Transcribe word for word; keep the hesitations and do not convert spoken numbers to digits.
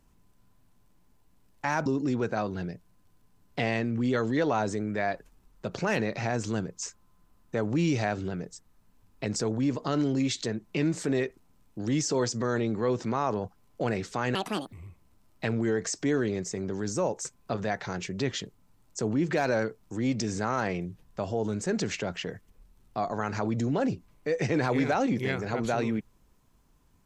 absolutely without limit. And we are realizing that the planet has limits, that we have limits. And so we've unleashed an infinite resource burning growth model on a finite planet. And we're experiencing the results of that contradiction. So we've got to redesign the whole incentive structure uh, around how we do money and how yeah, we value things yeah, and how absolutely. we value